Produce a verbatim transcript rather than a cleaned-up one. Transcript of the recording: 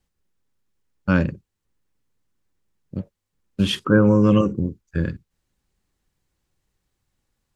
はい。あ、しっかり者だなと思って、